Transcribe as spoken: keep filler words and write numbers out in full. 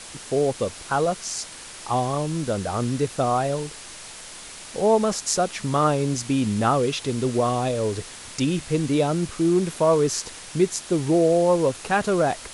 forth a Pallas, armed and undefiled? Or must such minds be nourished in the wild, deep in the unpruned forest, midst the roar of cataract